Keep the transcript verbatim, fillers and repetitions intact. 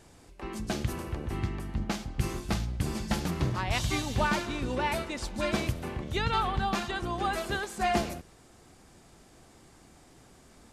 I ask you why you act this way. You don't know just what to say.